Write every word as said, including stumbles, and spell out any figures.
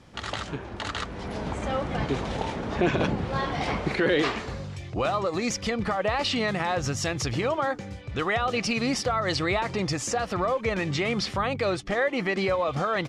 So funny. Love it. Great. Well, at least Kim Kardashian has a sense of humor. The reality T V star is reacting to Seth Rogen and James Franco's parody video of her and